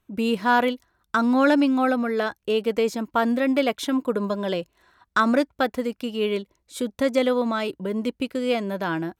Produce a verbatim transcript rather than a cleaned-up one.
ബീഹാറിൽ അങ്ങോളമിങ്ങോളമുള്ള ഏകദേശം പന്ത്രണ്ട് ലക്ഷം കുടുംബങ്ങളെ അമൃത് പദ്ധതിക്ക് കീഴിൽ ശുദ്ധജലവുമായി ബന്ധിപ്പിക്കുകയെന്നതാണ്